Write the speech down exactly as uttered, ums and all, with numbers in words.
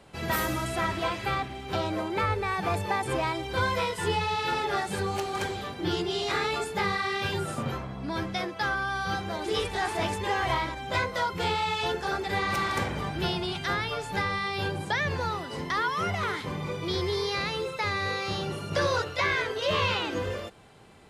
Vamos a viajar en una nave espacial por el cielo azul. Mini Einsteins, monten todos, listos a explorar, tanto que encontrar. Mini Einsteins, ¡vamos! ¡Ahora! Mini Einsteins, ¡tú también!